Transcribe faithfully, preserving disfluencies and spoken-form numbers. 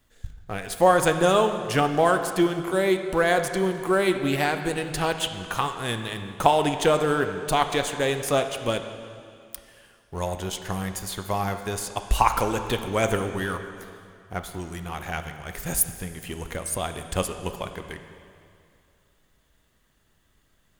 Uh, as far as I know, John Mark's doing great. Brad's doing great. We have been in touch and, co- and, and called each other and talked yesterday and such, but we're all just trying to survive this apocalyptic weather we're absolutely not having. Like, that's the thing. If you look outside, it doesn't look like a big